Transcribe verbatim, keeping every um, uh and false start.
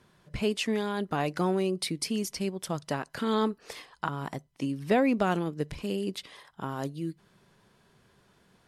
Patreon by going to tees table talk dot com. Uh, at the very bottom of the page, uh, you